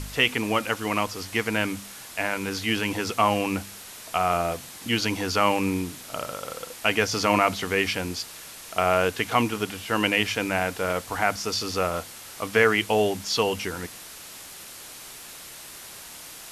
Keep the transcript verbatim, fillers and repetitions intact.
taken what everyone else has given him and is using his own, uh, using his own, uh, I guess, his own observations uh, to come to the determination that uh, perhaps this is a, a very old soldier.